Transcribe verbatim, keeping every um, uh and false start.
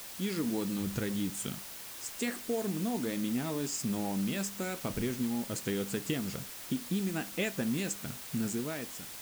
ежегодную традицию. С тех пор многое менялось, но место по-прежнему остается тем же. И именно это место называется